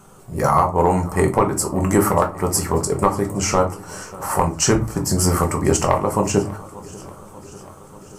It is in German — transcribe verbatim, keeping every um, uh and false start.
Ja, warum PayPal jetzt ungefragt plötzlich WhatsApp-Nachrichten schreibt von Chip, beziehungsweise von Tobias Stadler von Chip.